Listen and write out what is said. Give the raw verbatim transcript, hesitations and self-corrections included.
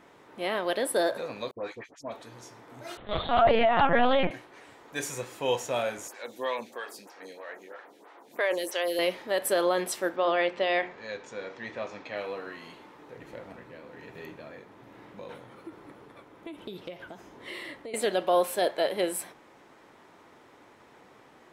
Yeah, what is it? It doesn't look like it. Watch this. Oh yeah, really? This is a full-size, a grown person's meal right here. For an Israeli. That's a Lunsford bowl right there. Yeah, it's a three thousand calorie, thirty-five hundred calorie a day diet bowl. Yeah. These are the bowl set that his